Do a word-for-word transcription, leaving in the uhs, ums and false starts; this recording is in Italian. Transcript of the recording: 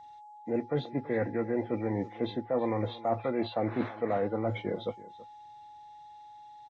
Nel presbiterio dentro due nicchie si trovano le statue dei santi titolari della chiesa.